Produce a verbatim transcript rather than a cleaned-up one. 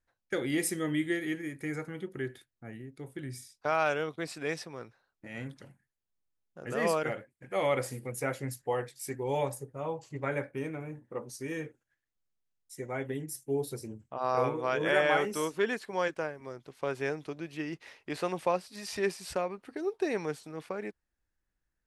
Então, e esse meu amigo, ele, ele tem exatamente o preto. Aí, tô feliz. Caramba, coincidência, mano. É, então. É Mas é da isso, hora. cara. É da hora, assim, quando você acha um esporte que você gosta e tal, que vale a pena, né, pra você, você vai bem disposto, assim. Ah, Então, vale. eu É, eu tô jamais. feliz com o Muay Thai, mano. Tô fazendo todo dia aí. Eu só não faço de ser esse sábado porque não tem, mas senão eu faria.